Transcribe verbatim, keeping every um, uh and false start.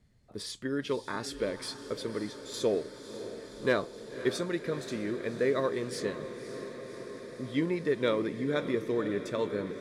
the spiritual aspects of somebody's soul. Now, if somebody comes to you and they are in sin, you need to know that you have the authority to tell them